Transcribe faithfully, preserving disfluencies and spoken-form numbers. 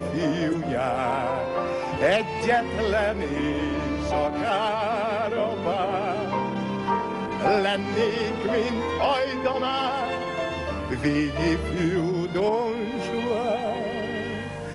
fiúnyát. Egyetlen éjszakára vár, lennék, mint hajdanár, régi fiú Don Juan.